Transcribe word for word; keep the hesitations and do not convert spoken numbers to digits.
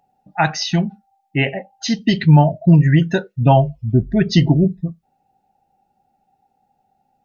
action est typiquement conduite dans de petits groupes